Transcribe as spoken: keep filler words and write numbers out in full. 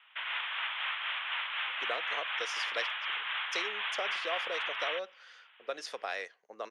Gedanken habe, dass es vielleicht zehn, zwanzig Jahre vielleicht noch dauert und dann ist vorbei. Und dann